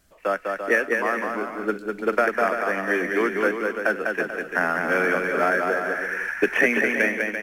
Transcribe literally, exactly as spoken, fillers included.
So, yeah, at the moment, the, the, the backup has been really good, but as I said to Tom earlier on today, the team has been